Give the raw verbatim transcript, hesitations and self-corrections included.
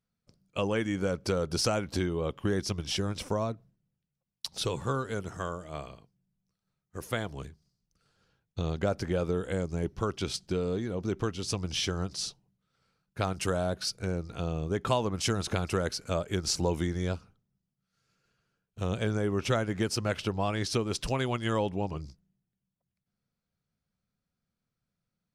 a lady that uh, decided to uh, create some insurance fraud. So her and her uh, her family uh, got together and they purchased, uh, you know, they purchased some insurance contracts, and uh, they call them insurance contracts uh, in Slovenia. Uh, and they were trying to get some extra money. So this twenty-one-year-old woman